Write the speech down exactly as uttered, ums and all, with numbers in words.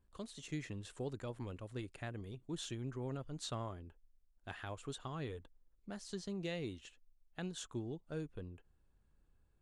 Constitutions for the government of the Academy were soon drawn up and signed. A house was hired, masters engaged, and the school opened.